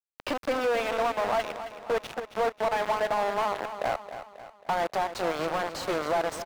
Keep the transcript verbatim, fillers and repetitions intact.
continuing a normal life, which was what I wanted all along. So. All right, Doctor, you want to let us